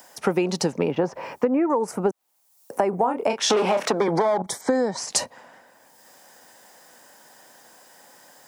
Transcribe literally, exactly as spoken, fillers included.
preventative measures, the new rules for business, they won't actually have to be robbed first.